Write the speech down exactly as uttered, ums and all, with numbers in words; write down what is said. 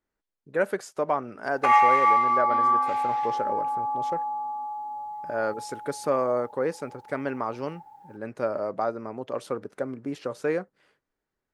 graphics طبعًا أقدم شوية، لإن اللعبة نزلت في ألفين وحداشر أو ألفين واتناشر. آآ بس القصة كويسة، أنت بتكمّل مع جون، اللي أنت بعد ما يموت أرثر بتكمّل بيه الشخصية.